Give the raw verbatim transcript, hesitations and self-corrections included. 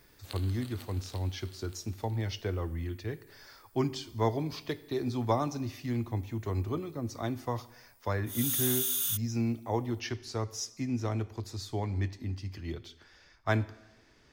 Familie von Soundchipsätzen vom Hersteller Realtek. Und warum steckt der in so wahnsinnig vielen Computern drin? Ganz einfach, weil Intel diesen Audio-Chipsatz in seine Prozessoren mit integriert. Ein